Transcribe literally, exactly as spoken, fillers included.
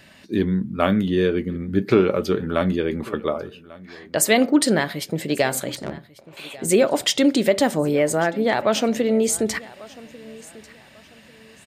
im langjährigen Mittel, also im langjährigen Vergleich. Das wären gute Nachrichten für die Gasrechnung. Sehr oft stimmt die Wettervorhersage ja aber schon für den nächsten Tag.